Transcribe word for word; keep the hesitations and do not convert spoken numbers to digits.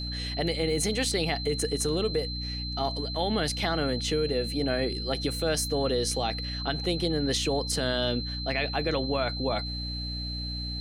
And, and it's interesting how it's it's a little bit uh, almost counterintuitive. You know, like your first thought is like, I'm thinking in the short term, like I, I got to work, work.